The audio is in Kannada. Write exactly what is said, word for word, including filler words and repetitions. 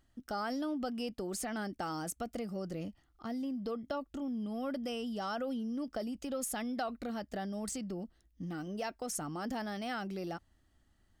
ಕಾಲ್ನೋವ್ ಬಗ್ಗೆ ತೋರ್ಸಣ ಅಂತ ಆಸ್ಪತ್ರೆಗ್ ಹೋದ್ರೆ ಅಲ್ಲಿನ್ ದೊಡ್ಡ್ ಡಾಕ್ಟ್ರು ನೋಡ್ದೇ ಯಾರೋ ಇನ್ನೂ ಕಲೀತಿರೋ ಸಣ್ಣ್ ಡಾಕ್ಟ್ರ್ ಹತ್ರ ನೋಡ್ಸಿದ್ದು ನಂಗ್ಯಾಕೋ ಸಮಾಧಾನನೇ ಆಗ್ಲಿಲ್ಲ.